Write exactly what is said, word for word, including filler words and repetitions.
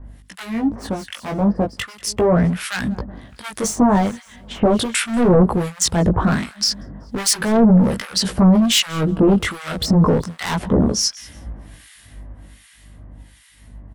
The Baron swept almost up to its door in front, and at the side, sheltered from the woke winds by the pines, was a garden where there was a fine show of gay tulips and golden daffodils.